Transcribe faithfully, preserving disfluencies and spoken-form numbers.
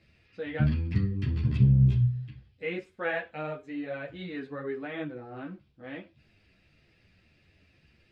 So you got eighth fret of the uh, E is where we landed on, right?